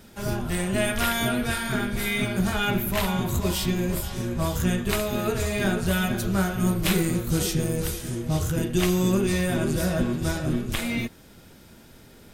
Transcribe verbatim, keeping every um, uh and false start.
دل قلبم این حرفا خوشه، آخه دوری ازت منو میکشه، آخه دوری ازت منو